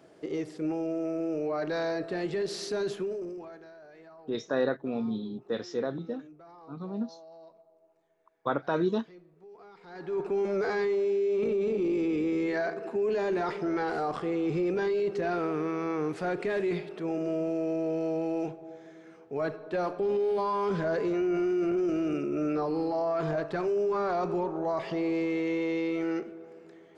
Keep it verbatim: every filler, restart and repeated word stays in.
Esta era como mi tercera vida, más o menos. Cuarta vida. واتقوا الله إن الله تواب رحيم.